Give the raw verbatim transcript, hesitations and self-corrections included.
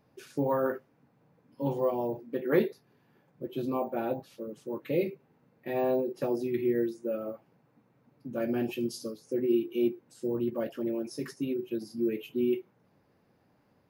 for overall bitrate, which is not bad for four K, and it tells you here's the dimensions, so it's thirty-eight forty by twenty-one sixty, which is U H D,